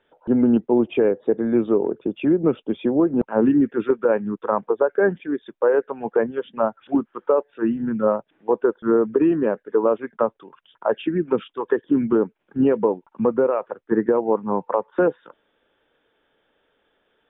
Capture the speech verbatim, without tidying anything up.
ему не получается реализовывать. Очевидно, что сегодня лимит ожиданий у Трампа заканчивается, поэтому, конечно, будет пытаться именно вот это бремя переложить на Турцию. Очевидно, что каким бы ни был модератор переговорного процесса,